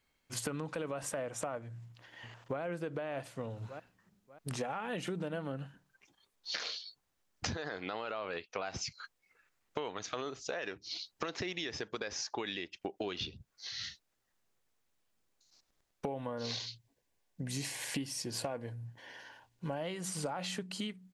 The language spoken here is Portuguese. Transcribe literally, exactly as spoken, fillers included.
Você nunca levou a sério, sabe? Where is the bathroom? Já ajuda, né, mano? Na moral, velho, clássico. Pô, mas falando sério, pra onde você iria se você pudesse escolher, tipo, hoje? Pô, mano, difícil, sabe? Mas acho que